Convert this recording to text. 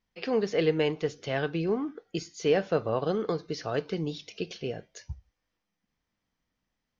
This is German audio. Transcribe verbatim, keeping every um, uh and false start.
Die Entdeckung des Elementes Terbium ist sehr verworren und bis heute nicht geklärt.